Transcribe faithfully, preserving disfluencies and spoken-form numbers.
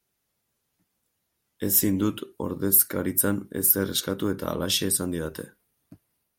Ezin dut ordezkaritzan ezer eskatu eta halaxe esan didate.